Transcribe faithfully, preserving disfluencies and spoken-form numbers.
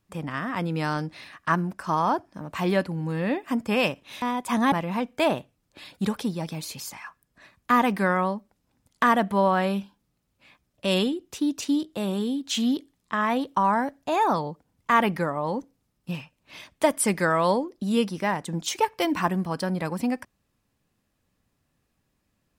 되나 아니면 암컷, 반려동물한테 장아말을 할 때 이렇게 이야기할 수 있어요. Atta girl, atta boy, A T T A G I R L, atta girl. 예, that's a girl. 이 얘기가 좀 축약된 발음 버전이라고 생각.